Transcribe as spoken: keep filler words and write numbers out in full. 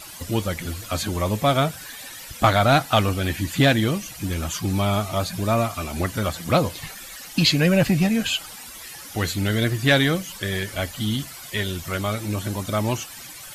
La cuota que el asegurado paga pagará a los beneficiarios de la suma asegurada a la muerte del asegurado. ¿Y si no hay beneficiarios? Pues si no hay beneficiarios, eh, aquí el problema nos encontramos